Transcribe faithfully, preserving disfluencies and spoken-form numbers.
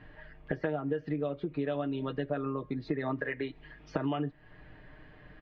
ఖచ్చితంగా అందశ్రీ కావచ్చు, కీరవాణి ఈ మధ్య కాలంలో పిలిచి రేవంత్ రెడ్డి సన్మానించారు.